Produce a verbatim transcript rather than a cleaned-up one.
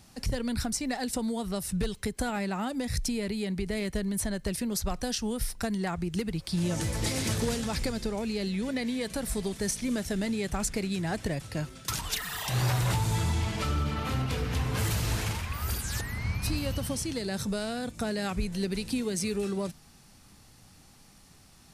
أكثر من خمسين ألف موظف بالقطاع العام اختياريا بداية من سنة ألفين وسبعة عشر وفقا للعبيد الأمريكية. والمحكمة العليا اليونانية ترفض تسليم ثمانية عسكريين أتراك. في تفاصيل الأخبار، قال عبيد الأمريكي وزير الوظيفة